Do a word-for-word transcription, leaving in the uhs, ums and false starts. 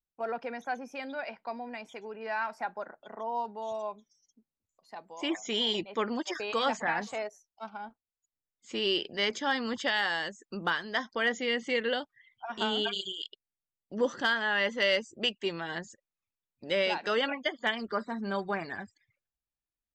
Por lo que me estás diciendo, es como una inseguridad, o sea, por robo, o sea, Sí, por sí, por muchas L G T B, las cosas. calles. Ajá, Sí, de hecho hay muchas bandas, por así decirlo, ajá, y buscan a veces víctimas, eh, que claro. obviamente están en cosas no buenas.